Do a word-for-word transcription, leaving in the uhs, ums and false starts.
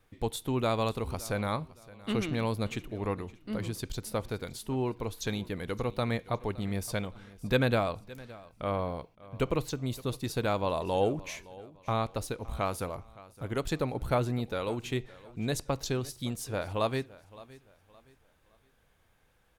Pod stůl dávala trocha sena, což mělo značit úrodu. Takže si představte ten stůl, prostřený těmi dobrotami a pod ním je seno. Jdeme dál. Uh, doprostřed místnosti se dávala louč a ta se obcházela. A kdo při tom obcházení té louči nespatřil stín své hlavy,